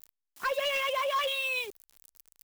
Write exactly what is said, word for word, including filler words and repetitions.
Ay, ay, ay, ay, ay!